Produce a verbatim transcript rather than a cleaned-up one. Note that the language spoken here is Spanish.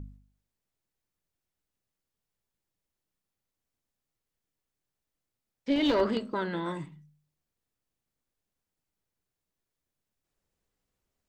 Sí, lógico, no.